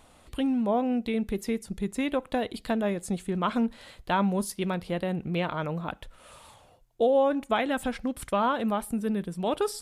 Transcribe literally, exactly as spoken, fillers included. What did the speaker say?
bringen morgen den P C zum P C-Doktor, ich kann da jetzt nicht viel machen, da muss jemand her, der mehr Ahnung hat. Und weil er verschnupft war, im wahrsten Sinne des Wortes,